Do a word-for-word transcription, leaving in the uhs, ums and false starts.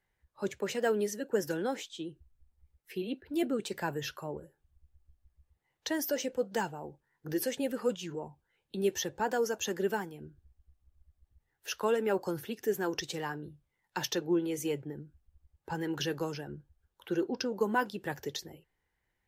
Choć posiadał niezwykłe zdolności, Filip nie był ciekawy szkoły. Często się poddawał, gdy coś nie wychodziło i nie przepadał za przegrywaniem. W szkole miał konflikty z nauczycielami, a szczególnie z jednym, panem Grzegorzem, który uczył go magii praktycznej.